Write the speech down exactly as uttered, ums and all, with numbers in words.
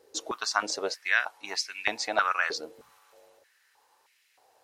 Nascut a Sant Sebastià i ascendència navarresa.